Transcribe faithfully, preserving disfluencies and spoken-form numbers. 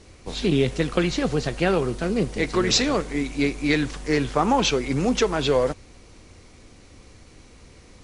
Sí, este, el Coliseo fue saqueado brutalmente. El Coliseo y, y, y el, el famoso y mucho mayor